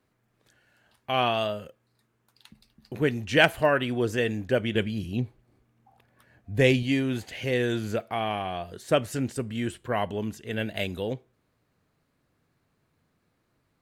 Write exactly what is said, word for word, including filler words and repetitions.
uh, when Jeff Hardy was in W W E, they used his uh, substance abuse problems in an angle.